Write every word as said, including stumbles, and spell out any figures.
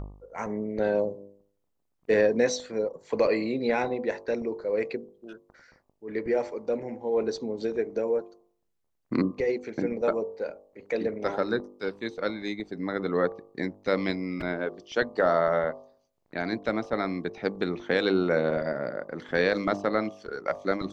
عن آه، ناس ف- فضائيين يعني بيحتلوا كواكب، واللي بيقف قدامهم هو اللي اسمه زيدك دوت. مم. جاي في الفيلم انت دوت بيتكلم انت عن. خليت في سؤال اللي يجي في دماغي دلوقتي. انت من بتشجع، يعني انت مثلا بتحب الخيال ال- الخيال مثلا في الافلام